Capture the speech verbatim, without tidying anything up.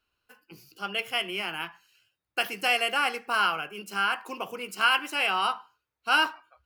ทำได้แค่นี้อะนะ ตัดสินใจอะไรได้หรือเปล่าล่ะ In charge คุณบอกคุณ In charge ไม่ใช่เหรอ? ฮะ